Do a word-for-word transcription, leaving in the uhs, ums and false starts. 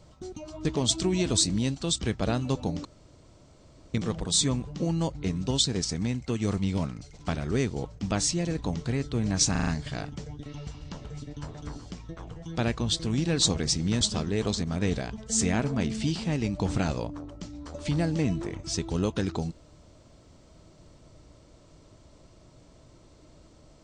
Se construye los cimientos preparando con en proporción uno en doce de cemento y hormigón, para luego vaciar el concreto en la zanja. Para construir el sobrecimiento tableros de madera, se arma y fija el encofrado. Finalmente, se coloca el concreto